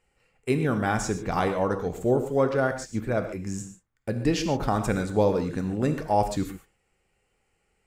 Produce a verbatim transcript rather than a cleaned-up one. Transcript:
In your massive guide article for floor jacks, you could have ex additional content as well that you can link off to